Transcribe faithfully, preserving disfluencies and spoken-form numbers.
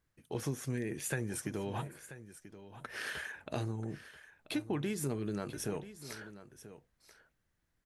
おすすめしたいんですけど、あの、結構リーズナブルなんですよ。